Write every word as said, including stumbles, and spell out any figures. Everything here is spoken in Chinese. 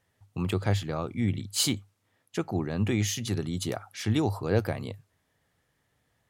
我们就开始聊玉理器。这古人对于世界的理解啊，是六合的概念。